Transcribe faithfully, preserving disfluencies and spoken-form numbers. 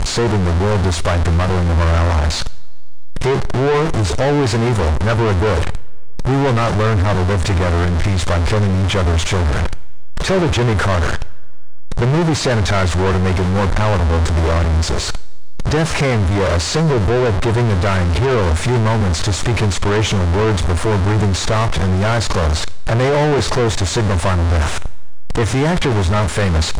saving the world despite the muddling of our allies. War is always an evil, never a good. We will not learn how to live together in peace by killing each other's children. Tilda Jimmy Carter. The movie sanitized war to make it more palatable to the audiences. Death came via a single bullet, giving the dying hero a few moments to speak inspirational words before breathing stopped and the eyes closed, and they always closed to signal final death. If the actor was not famous,